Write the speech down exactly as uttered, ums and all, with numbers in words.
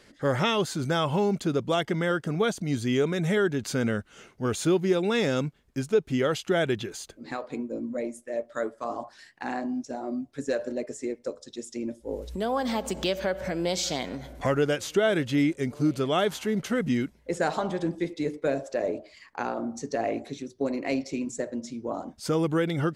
Her house is now home to the Black American West Museum and Heritage Center, where Sylvia Lamb is the P R strategist. Helping them raise their profile and um, preserve the legacy of Doctor Justina Ford. No one had to give her permission. Part of that strategy includes a live stream tribute. It's her one hundred fiftieth birthday um, today, because she was born in eighteen seventy-one. Celebrating her